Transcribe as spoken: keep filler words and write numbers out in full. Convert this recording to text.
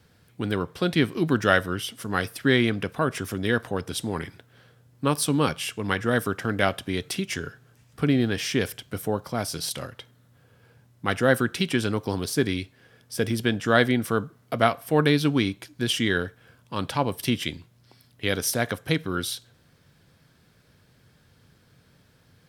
when there were plenty of Uber drivers for my three a.m. departure from the airport this morning. Not so much when my driver turned out to be a teacher, putting in a shift before classes start. My driver teaches in Oklahoma City, said he's been driving for about four days a week this year on top of teaching. He had a stack of papers